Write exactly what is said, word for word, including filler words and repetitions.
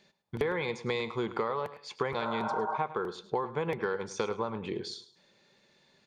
Variants may include garlic, spring onions, or peppers, or vinegar instead of lemon juice.